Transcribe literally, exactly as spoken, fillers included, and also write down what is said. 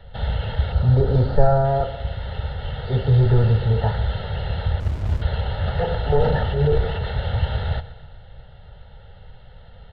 Di isa ipihidulit kita. Muna,